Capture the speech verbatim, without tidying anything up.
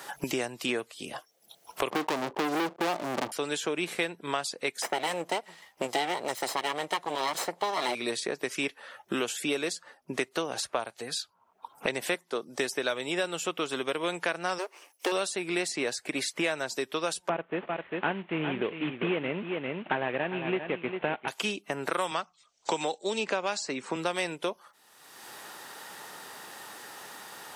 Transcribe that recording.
de Antioquía. Porque con esta iglesia, en razón de su origen más excelente, debe necesariamente acomodarse toda la iglesia, es decir, los fieles de todas partes. En efecto, desde la venida a nosotros del Verbo encarnado, todas las iglesias cristianas de todas partes han tenido y tienen a la gran iglesia que está aquí en Roma como única base y fundamento